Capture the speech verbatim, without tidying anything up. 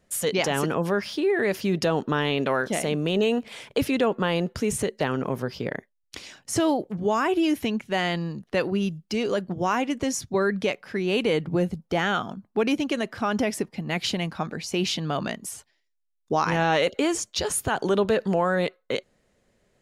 sit yeah, down sit over here if you don't mind, or okay. say meaning, if you don't mind, please sit down over here. So why do you think then that we do, like, why did this word get created with down? What do you think in the context of connection and conversation moments? Why? Yeah, it is just that little bit more